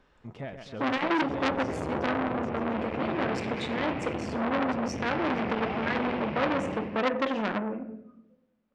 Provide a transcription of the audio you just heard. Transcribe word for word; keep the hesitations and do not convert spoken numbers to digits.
Catch. Світової розпочинається із умовним ставленням до виконання обов'язків перед державою.